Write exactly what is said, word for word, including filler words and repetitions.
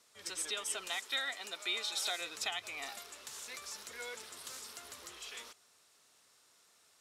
to steal some nectar, and the bees just started attacking it. Six brood.